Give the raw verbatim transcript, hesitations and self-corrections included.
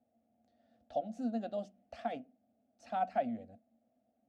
同志那个都太差太远了，